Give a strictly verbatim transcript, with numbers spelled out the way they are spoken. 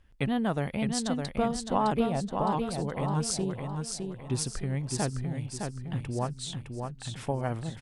In another instant, both body and box were in the sea, disappearing suddenly, at once, and forever.